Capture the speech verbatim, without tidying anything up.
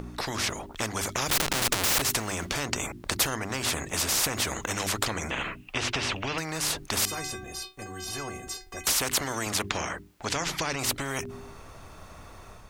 crucial, and with obstacles consistently impending, determination is essential in overcoming them. It's this willingness, decisiveness, and resilience that sets Marines apart. With our fighting spirit,